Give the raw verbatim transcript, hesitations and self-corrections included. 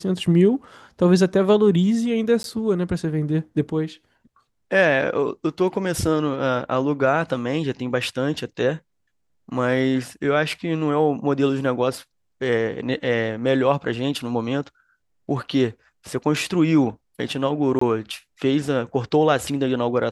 quatrocentos mil, talvez até valorize e ainda é sua, né, pra você vender depois. É, eu, eu tô começando a a alugar também, já tem bastante até, mas eu acho que não é o modelo de negócio é, ne- é, melhor pra gente no momento, porque você construiu, a gente inaugurou, a gente fez a, cortou o lacinho da inauguração.